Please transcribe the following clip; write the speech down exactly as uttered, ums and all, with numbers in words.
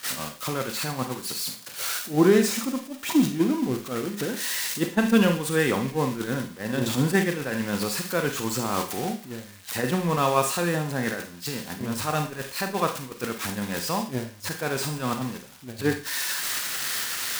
어, 컬러를 차용을 하고 있었습니다. 올해의 색으로 뽑힌 이유는 뭘까요? 근데? 이 팬톤 연구소의 연구원들은 매년 네. 전 세계를 다니면서 색깔을 조사하고 네. 대중문화와 사회 현상이라든지 아니면 네. 사람들의 태도 같은 것들을 반영해서 네. 색깔을 선정을 합니다. 네. 즉